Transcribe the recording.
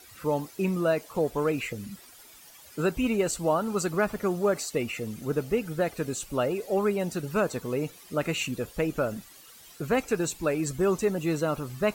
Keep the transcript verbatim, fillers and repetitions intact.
from Imlek Corporation. The P D S one was a graphical workstation with a big vector display oriented vertically like a sheet of paper. Vector displays built images out of vectors